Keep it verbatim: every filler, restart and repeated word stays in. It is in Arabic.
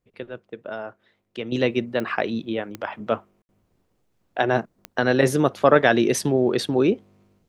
كده بتبقى جميلة جدا حقيقي، يعني بحبها. انا انا لازم اتفرج عليه. اسمه اسمه ايه؟